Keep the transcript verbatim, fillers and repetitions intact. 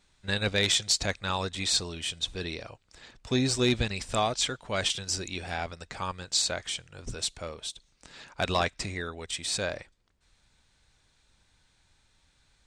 and Innovations Technology Solutions video. Please leave any thoughts or questions that you have in the comments section of this post. I'd like to hear what you say.